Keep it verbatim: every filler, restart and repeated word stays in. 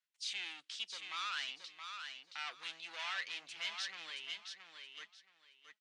to keep in mind uh, when you are intentionally